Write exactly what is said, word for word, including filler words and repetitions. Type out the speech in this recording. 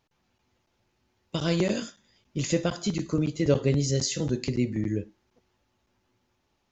Par ailleurs, il fait partie du comité d'organisation de Quai des Bulles.